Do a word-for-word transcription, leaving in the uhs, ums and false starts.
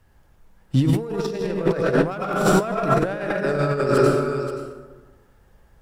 Его решение Маркус Смарт играет... Э,